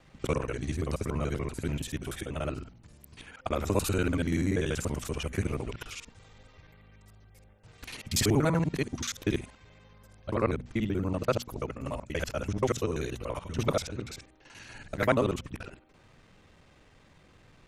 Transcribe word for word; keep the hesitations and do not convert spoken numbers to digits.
organizó hacer una declaración institucional a las doce del mediodía y ya estamos todos aquí revueltos. Y seguramente usted ahora le pide un atasco, pero no, ya está en su puesto de trabajo, en su casa, yo qué sé, acabando del hospital.